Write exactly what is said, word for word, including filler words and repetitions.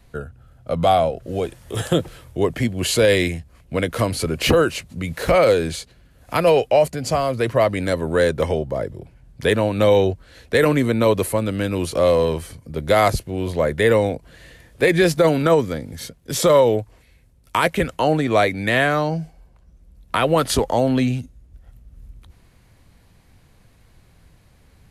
about what what people say when it comes to the church, because I know oftentimes they probably never read the whole Bible. They don't know. They don't even know the fundamentals of the Gospels. Like they don't. They just don't know things. So I can only like now. I want to only